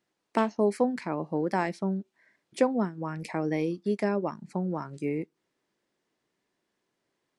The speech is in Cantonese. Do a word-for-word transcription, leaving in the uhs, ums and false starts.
八號風球好大風，中環環球里依家橫風橫雨